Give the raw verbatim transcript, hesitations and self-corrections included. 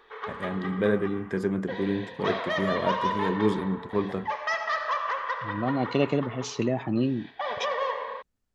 يعني البلد اللي انت زي ما انت بتقول انت اتولدت فيها وقعدت فيها جزء من طفولتك. والله انا كده كده بحس ليها حنين.